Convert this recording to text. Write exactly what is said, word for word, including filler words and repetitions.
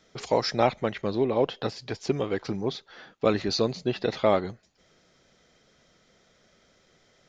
Meine Frau schnarcht manchmal so laut, dass ich das Zimmer wechseln muss, weil ich es sonst nicht ertrage.